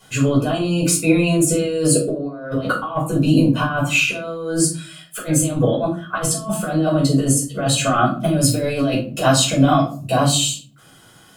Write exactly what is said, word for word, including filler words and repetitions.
visual dining experiences or like off the beaten path shows. For example, I saw a friend that went to this restaurant and it was very like gastronom, gas,